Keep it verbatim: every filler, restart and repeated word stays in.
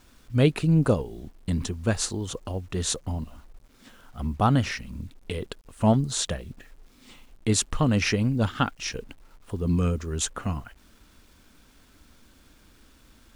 making gold into vessels of dishonour, and banishing it from the state, is punishing the hatchet for the murderer's crime.